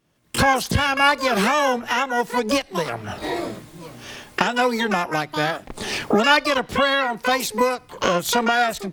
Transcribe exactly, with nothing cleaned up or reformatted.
'Cause time I get home, I'm going to forget them. I know you're not like that. When I get a prayer on Facebook, uh, somebody asking